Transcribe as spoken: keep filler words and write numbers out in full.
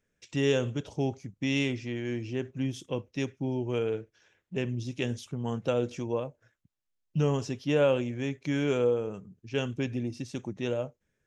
J'étais un peu trop occupé, je- j'ai plus opté pour euh, les musiques instrumentales, tu vois. Non, ce qui est arrivé que euh, j'ai un peu délaissé ce côté-là.